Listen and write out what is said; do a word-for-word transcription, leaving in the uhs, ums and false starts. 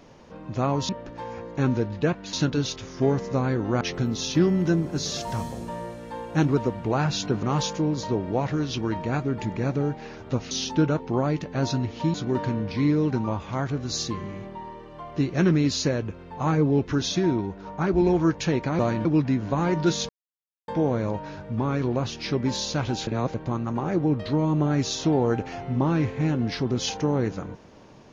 Thou sleep, and the depths sentest forth thy wrath, consumed them as stubble. And with the blast of nostrils the waters were gathered together, the f stood upright as an heath were congealed in the heart of the sea. The enemy said, I will pursue, I will overtake, I will divide the spoil, my lust shall be satisfied upon them, I will draw my sword, my hand shall destroy them.